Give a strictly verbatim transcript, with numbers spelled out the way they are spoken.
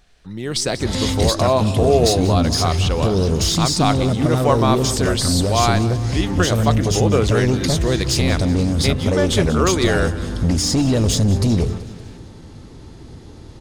Mere seconds before, a whole lot of cops show up. I'm talking uniform officers, SWAT, they even bring a fucking bulldozer in to destroy the camp. And you mentioned earlier